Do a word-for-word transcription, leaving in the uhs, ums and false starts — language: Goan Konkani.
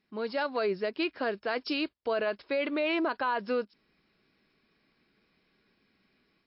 म्हज्या वैजकी खर्चाची परतफेड मेळ्ळी म्हाका आजूच.